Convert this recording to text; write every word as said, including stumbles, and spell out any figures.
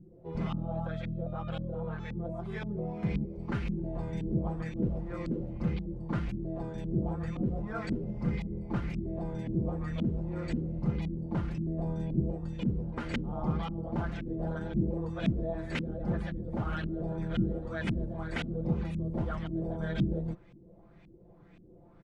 Mas a gente anda pra trás, mas mesmo assim eu mas mesmo assim eu mas mesmo assim eu mas mesmo assim eu a vontade de brilhar na vida no progresso e aí recebe do pai, do excesso, mas eu tô social, uma perseverança